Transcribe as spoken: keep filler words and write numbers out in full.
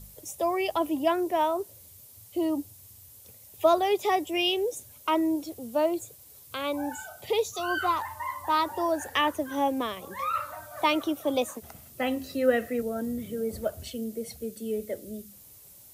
story of a young girl who followed her dreams and vote and pushed all that bad thoughts out of her mind. Thank you for listening. Thank you everyone who is watching this video that we